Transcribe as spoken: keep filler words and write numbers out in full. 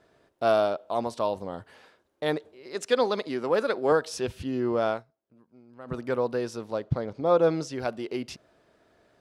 Uh, almost all of them are. And it's going to limit you. The way that it works, if you uh, remember the good old days of like playing with modems, you had the A T